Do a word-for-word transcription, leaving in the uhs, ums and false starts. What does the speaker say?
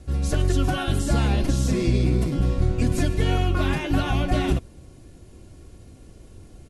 Such a fine sight to see. It's a girl by law now.